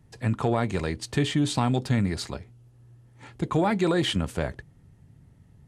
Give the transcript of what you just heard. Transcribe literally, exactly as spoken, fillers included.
and coagulates tissue simultaneously. The coagulation effect